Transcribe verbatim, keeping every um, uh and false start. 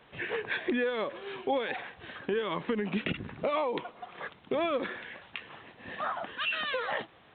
Yeah, what? Yeah, I'm finna get. Oh! Uh.